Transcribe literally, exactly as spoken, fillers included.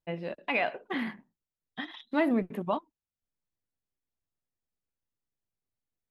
Inveja. Aquela. Mas muito bom.